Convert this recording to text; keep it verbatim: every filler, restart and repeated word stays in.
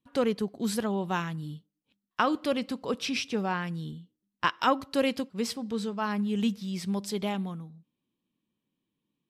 autoritu k uzdravování, autoritu k očišťování a autoritu k vysvobozování lidí z moci démonů.